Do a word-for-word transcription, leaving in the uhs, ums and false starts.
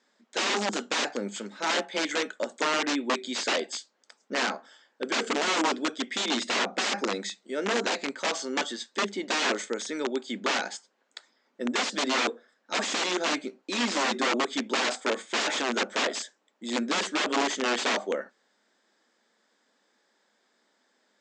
thousands of backlinks from high PageRank authority wiki sites. Now, if you're familiar with Wikipedia style backlinks, you'll know that can cost as much as fifty dollars for a single wiki blast. In this video, I'll show you how you can easily do a wiki blast for a fraction of the price using this revolutionary software.